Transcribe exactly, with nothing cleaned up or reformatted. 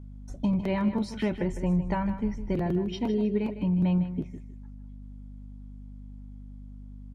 entre ambos representantes de la lucha libre en Memphis.